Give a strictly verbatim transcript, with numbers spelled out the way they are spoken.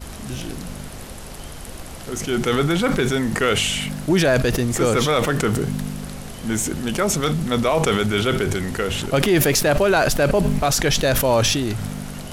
Parce que t'avais déjà pété une coche. Oui, j'avais pété une ça, coche. C'était pas la fois que t'as fait. Mais, mais quand ça fait te mettre dehors, t'avais déjà pété une coche. Là. Ok, fait que c'était pas, la... c'était pas parce que j'étais fâché.